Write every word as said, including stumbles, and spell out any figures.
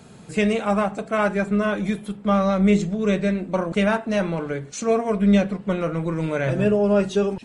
Seni Azatlyk radiosyna yüz tutmaga mejbur eden bir sebäp näme boldy? Şular gör dünýä türkmenlerine gurulmagy. Men onu aýtjagym